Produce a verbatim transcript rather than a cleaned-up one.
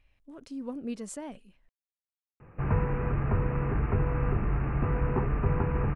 What do you want me to say?